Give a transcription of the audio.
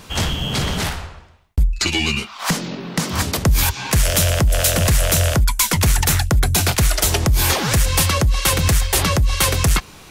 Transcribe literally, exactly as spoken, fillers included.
To the limit.